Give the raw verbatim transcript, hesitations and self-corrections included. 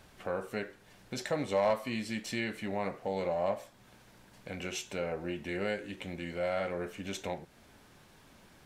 Perfect. This comes off easy too. If you want to pull it off and just uh, redo it, you can do that, or if you just don't